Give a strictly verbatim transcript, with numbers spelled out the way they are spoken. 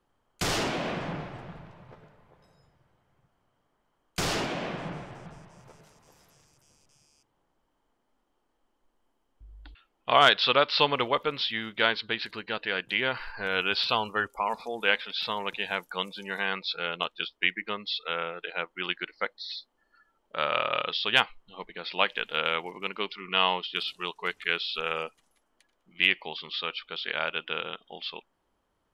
Alright, so that's some of the weapons. You guys basically got the idea. Uh, they sound very powerful. They actually sound like you have guns in your hands, uh, not just B B guns. Uh, they have really good effects. Uh, so yeah, I hope you guys liked it. Uh, what we're going to go through now is just real quick is uh, vehicles and such, because they added uh, also